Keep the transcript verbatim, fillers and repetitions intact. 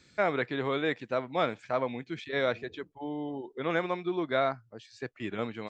Lembra aquele rolê que tava, mano, ficava muito cheio, acho que é tipo, eu não lembro o nome do lugar, acho que isso é pirâmide,